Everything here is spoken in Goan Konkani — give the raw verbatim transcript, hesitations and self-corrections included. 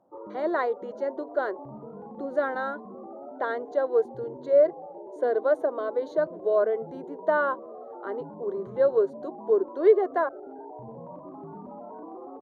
हें लायटीचें दुकान, तूं जाणा, तांच्या वस्तूंचेर सर्वसमावेशक वॉरंटी दिता आनी उरिल्ल्यो वस्तू परतूय घेता.